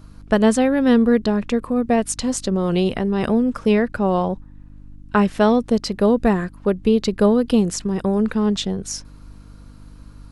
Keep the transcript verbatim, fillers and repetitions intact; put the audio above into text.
But as I remembered Doctor Corbett's testimony and my own clear call, I felt that to go back would be to go against my own conscience.